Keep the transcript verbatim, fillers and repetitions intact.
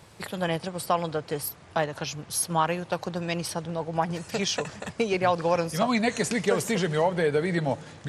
Bitno da ne treba stalno da te, ajde da kažem, smaraju, tako da meni sad mnogo manje pišu, jer ja odgovoram sam. Imamo i neke slike, evo stiže mi ovde da vidimo.